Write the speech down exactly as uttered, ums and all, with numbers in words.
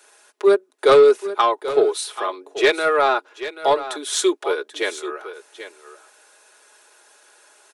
Upward goeth our course from genera onto supergenera.